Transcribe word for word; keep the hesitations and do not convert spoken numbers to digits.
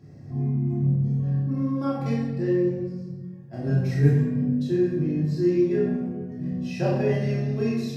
Market days and a trip to museum, shopping in weeks